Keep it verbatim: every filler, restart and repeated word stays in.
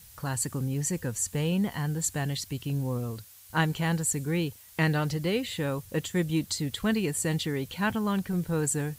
classical music of Spain and the Spanish-speaking world. I'm Candice Agree, and on today's show, a tribute to twentieth century Catalan composer